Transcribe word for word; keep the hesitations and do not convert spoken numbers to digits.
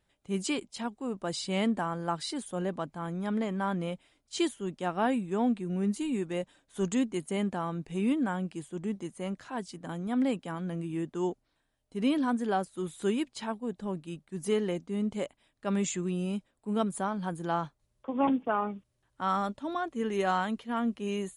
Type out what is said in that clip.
대지 자꾸 바시엔당 락시 솔레바당 냠레 나네 치수 갸가 용기 문지 유베 소드 디젠당 배윤난기 소드 디젠 카지다 냠레 갸는 유도 디린 한질라 수 소입 자꾸 토기 규제레 든테 감슈인 공감상 한질라 공감상 아 토마딜리아 안키랑기